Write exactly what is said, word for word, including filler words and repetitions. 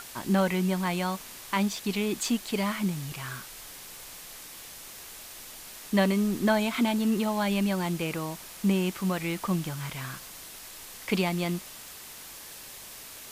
너를 명하여 안식일을 지키라 하느니라. 너는 너의 하나님 여호와의 명한 대로 내 부모를 공경하라. 그리하면